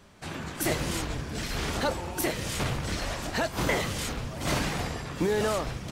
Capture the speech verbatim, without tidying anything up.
無能。